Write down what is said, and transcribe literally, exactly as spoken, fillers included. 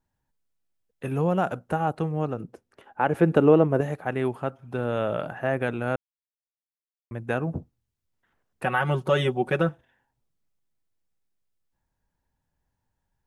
اللي هو لا بتاع توم هولاند. عارف انت اللي هو لما ضحك عليه وخد آه، حاجة اللي هي مداله، كان عامل طيب وكده.